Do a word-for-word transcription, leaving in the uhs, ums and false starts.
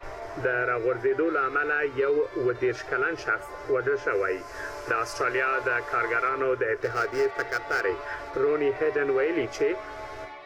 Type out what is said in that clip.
د راغورځېدو له امله یو اووه دېرش کلن شخص وژل شوی. د استرالیا د کارګرانو د اتحادیې سکرتر رونی هیډن ویلي چې